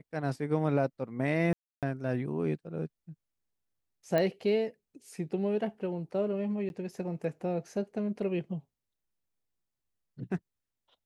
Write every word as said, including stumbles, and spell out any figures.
así como en la tormenta, en la lluvia y todo eso. ¿Sabes qué? Si tú me hubieras preguntado lo mismo, yo te hubiese contestado exactamente lo mismo.